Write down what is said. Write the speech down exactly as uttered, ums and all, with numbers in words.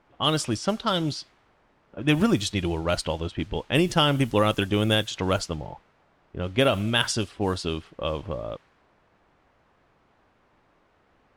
honestly, sometimes they really just need to arrest all those people. Anytime people are out there doing that, just arrest them all. You know, get a massive force of, of uh,